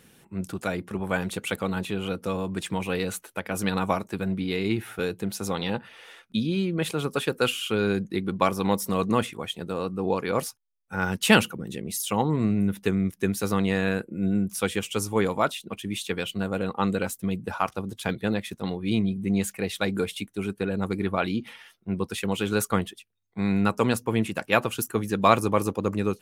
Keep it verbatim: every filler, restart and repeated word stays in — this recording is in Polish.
Tutaj próbowałem cię przekonać, że to być może jest taka zmiana warty w N B A w tym sezonie i myślę, że to się też jakby bardzo mocno odnosi właśnie do, do Warriors. Ciężko będzie mistrzom w tym, w tym sezonie coś jeszcze zwojować. Oczywiście wiesz, never underestimate the heart of the champion, jak się to mówi, nigdy nie skreślaj gości, którzy tyle nawygrywali, bo to się może źle skończyć. Natomiast powiem ci tak, ja to wszystko widzę bardzo, bardzo podobnie do